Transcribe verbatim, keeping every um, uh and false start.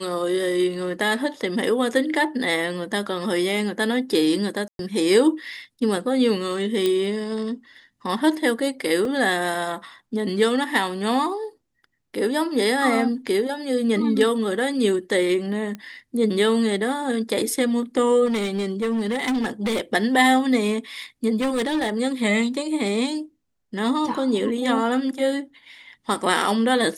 Người thì người ta thích tìm hiểu qua tính cách nè, người ta cần thời gian, người ta nói chuyện, người ta tìm hiểu. Nhưng mà có nhiều người thì ờ, họ thích theo cái kiểu là nhìn vô nó hào nhoáng, kiểu giống vậy á Ờ, em, kiểu giống như ừ, nhìn vô người đó nhiều tiền nè, nhìn vô người đó chạy xe mô tô nè, nhìn vô người đó ăn mặc đẹp bảnh bao nè, nhìn vô người đó làm ngân hàng chẳng hạn. Nó trời có nhiều lý ơi. do lắm chứ. Hoặc là ông đó là